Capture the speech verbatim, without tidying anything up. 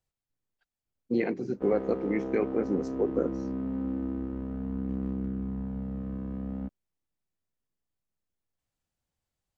¿Y antes de tu gata tuviste otras mascotas?